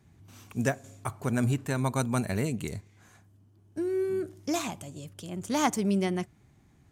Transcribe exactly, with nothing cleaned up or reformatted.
De akkor nem hittél magadban eléggé? Mm, lehet egyébként. Lehet, hogy mindennek